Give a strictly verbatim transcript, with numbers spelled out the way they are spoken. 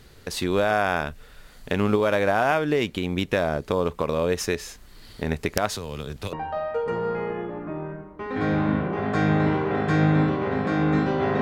La ciudad en un lugar agradable y que invita a todos los cordobeses, en este caso, o lo de todo.